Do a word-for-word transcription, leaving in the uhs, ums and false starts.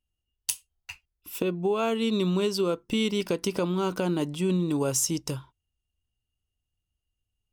Februari ni mwezi wa pili katika mwaka na Juni ni wa sita.